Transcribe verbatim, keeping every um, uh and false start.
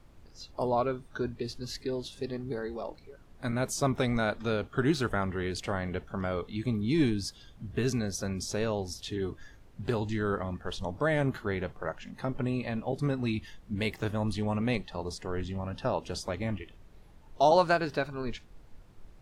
It's a lot of good business skills fit in very well here. And that's something that the Producer Foundry is trying to promote. You can use business and sales to build your own personal brand, create a production company, and ultimately make the films you want to make, tell the stories you want to tell, just like Angie did. All of that is definitely true.